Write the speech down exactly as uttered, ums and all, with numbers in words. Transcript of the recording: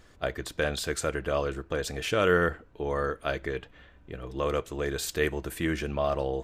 I could spend six hundred dollars replacing a shutter, or I could, you know, load up the latest Stable Diffusion model